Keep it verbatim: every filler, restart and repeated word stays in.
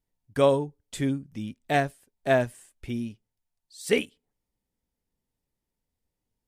go to the F F P C.